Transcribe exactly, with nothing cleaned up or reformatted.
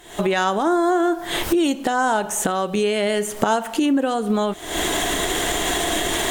rozmawiała i tak sobie z Pawkiem rozmawiała.